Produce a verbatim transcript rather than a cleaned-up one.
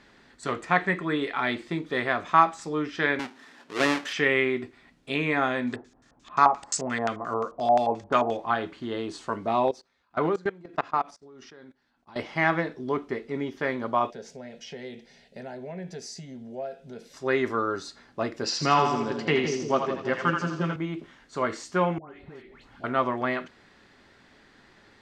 So technically, I think they have Hop Solution, Lampshade, and Hop Slam are all double I P As from Bell's. I was going to get the Hop Solution. I haven't looked at anything about this Lampshade, and I wanted to see what the flavors, like the smells and the taste, what the difference is going to be. So I still might make another lamp.